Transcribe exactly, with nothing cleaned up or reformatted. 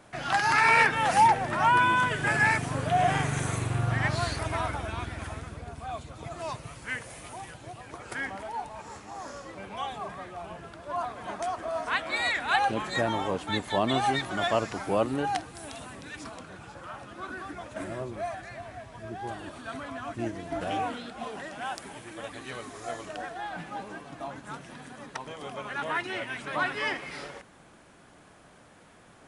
Έτσι κάνει ο Βασμί, φώναζε να πάρει το κόρνερ.